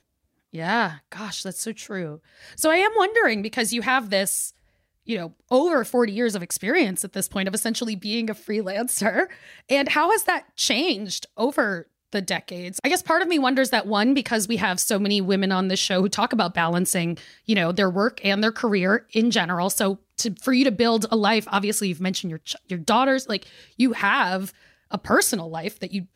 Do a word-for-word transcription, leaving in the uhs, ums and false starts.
Yeah, gosh, that's so true. So I am wondering, because you have this, you know, over forty years of experience at this point of essentially being a freelancer, and how has that changed over the decades? I guess part of me wonders that, one, because we have so many women on this show who talk about balancing, you know, their work and their career in general. So to, for you to build a life, obviously you've mentioned your your daughters, like you have a personal life that you